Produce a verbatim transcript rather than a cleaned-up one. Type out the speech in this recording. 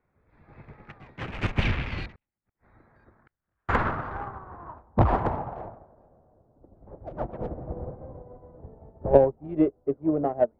Oh, if you did, if you would not have